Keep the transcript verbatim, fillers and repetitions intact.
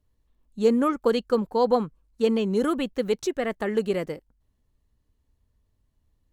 என்னுள் கொதிக்கும் கோபம் என்னை நிரூபித்து வெற்றி பெறத் தள்ளுகிறது.